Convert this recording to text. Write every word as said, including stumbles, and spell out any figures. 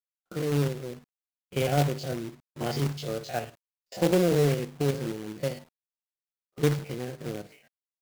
그 대하도 참 맛있죠. 잘 소금을 구워서 먹는데 그것도 괜찮았던 것 같아요.